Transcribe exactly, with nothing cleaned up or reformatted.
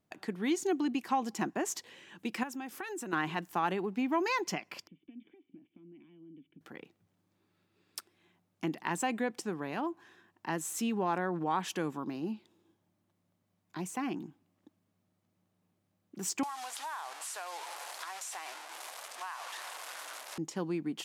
could reasonably be called a tempest because my friends and I had thought it would be romantic to spend Christmas on the island of Capri. And as I gripped the rail, as seawater washed over me, I sang. The storm was loud, so I sang loud until we reached